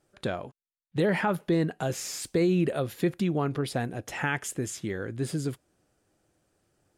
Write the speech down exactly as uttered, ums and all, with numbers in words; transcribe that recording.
crypto. There have been a spate of fifty-one percent attacks this year. This is of